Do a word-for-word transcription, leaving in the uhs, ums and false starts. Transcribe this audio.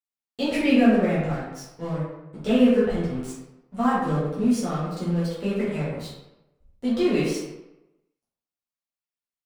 Intrigue on the Ramparts, or The Day of Repentance, vaudeville with new songs to the most favorite eras. The Deuce.